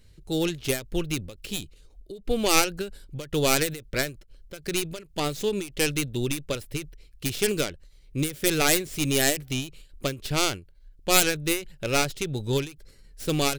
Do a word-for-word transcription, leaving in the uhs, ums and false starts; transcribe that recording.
कोल जयपुर दी बक्खी उपमार्ग बटोआरे दे परैंत्त तकरीबन पंज सौ मीटर दी दूरी पर स्थित किशनगढ़ नेफेलाइन सिनियाइट दी पन्छान भारत दे राश्ट्री भूगोलिक स्मारकें